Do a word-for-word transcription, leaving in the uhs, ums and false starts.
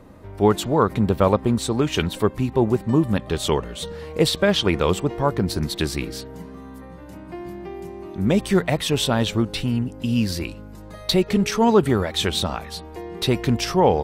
for its work in developing solutions for people with movement disorders, especially those with Parkinson's disease. Make your exercise routine easy. Take control of your exercise. Take control